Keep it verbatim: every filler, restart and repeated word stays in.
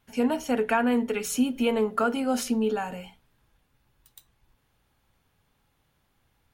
Aplicaciones cercanas entre sí tienen códigos similares.